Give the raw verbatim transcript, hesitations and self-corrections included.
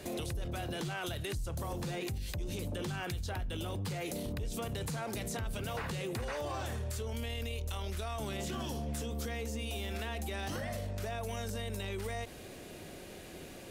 Don't step out the line like this a probate. You hit the line and try to locate. This for the time, got time for no day. One, too many, I'm going. Two, too crazy and I got bad ones and they wreck.